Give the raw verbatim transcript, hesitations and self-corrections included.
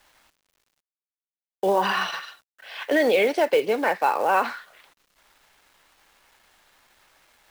哇，那您是在北京买房了？